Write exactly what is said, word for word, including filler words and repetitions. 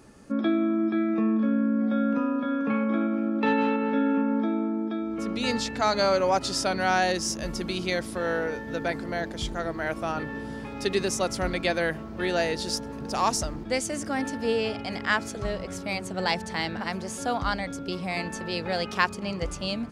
To be in Chicago to watch the sunrise and to be here for the Bank of America Chicago Marathon, to do this Let's Run Together relay is just, it's awesome. This is going to be an absolute experience of a lifetime. I'm just so honored to be here and to be really captaining the team.